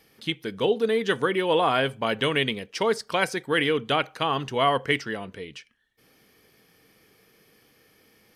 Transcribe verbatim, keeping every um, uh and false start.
Keep the golden age of radio alive by donating at choice classic radio dot com to our Patreon page.